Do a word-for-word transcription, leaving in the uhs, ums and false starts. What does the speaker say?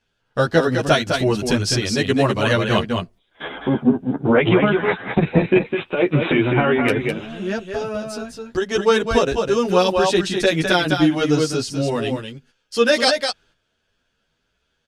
Or covering the Titans for the Tennessee. And Nick, good morning, buddy. How are we doing? Regular Titans season. How are you guys? Yep, uh, that's, that's a pretty good way to put it. Doing well. Appreciate you taking time to be with us this morning. So, Nick, I